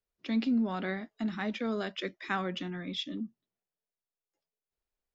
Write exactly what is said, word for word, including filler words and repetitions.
drinking water, and hydroelectric power generation.